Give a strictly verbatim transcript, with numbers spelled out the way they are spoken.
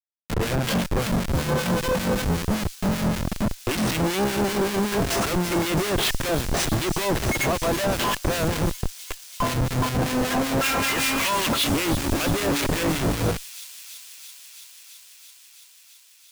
Каменевешка, снегов поваляшка, бесхолчной побежкой.